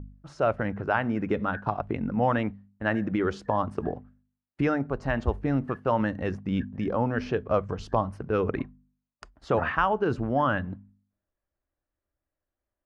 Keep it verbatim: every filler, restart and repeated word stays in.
suffering because I need to get my coffee in the morning and I need to be responsible. Feeling potential, feeling fulfillment is the, the ownership of responsibility. So how does one